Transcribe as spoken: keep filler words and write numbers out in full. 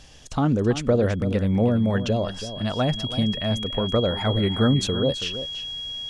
time, the rich brother had been getting more and more jealous, and at last he came to ask the poor brother how he had grown so rich.